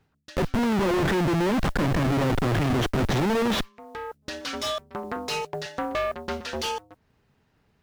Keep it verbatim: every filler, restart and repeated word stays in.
Atua o rendimento, quem tem direito a rendas protegidas.